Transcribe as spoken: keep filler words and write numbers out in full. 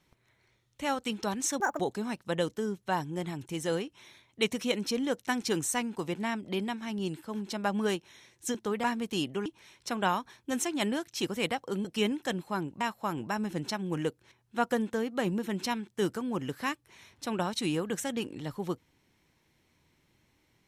Theo tính toán sơ bộ của Bộ Kế hoạch và Đầu tư và Ngân hàng Thế giới, để thực hiện chiến lược tăng trưởng xanh của Việt Nam đến năm hai không ba không, dự tối đa hai mươi tỷ đô la, trong đó ngân sách nhà nước chỉ có thể đáp ứng dự kiến cần khoảng ba khoảng ba mươi phần trăm nguồn lực và cần tới bảy mươi phần trăm từ các nguồn lực khác, trong đó chủ yếu được xác định là khu vực